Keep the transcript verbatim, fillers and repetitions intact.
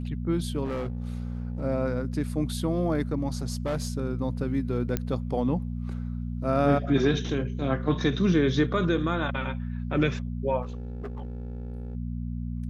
petit peu sur le, euh, tes fonctions et comment ça se passe dans ta vie de, d'acteur porno. Euh... Avec plaisir, je te, je te raconterai tout. J'ai, j'ai pas de mal à, à me faire voir.